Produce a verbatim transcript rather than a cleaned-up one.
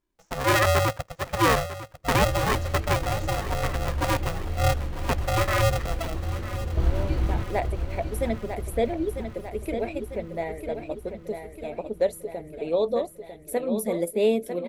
لا دي كانت حاجة- بصي انا كنت في ثانوي كنت افتكر واحد كان لما كنت في- يعني باخد درس كان رياضه حساب المثلثات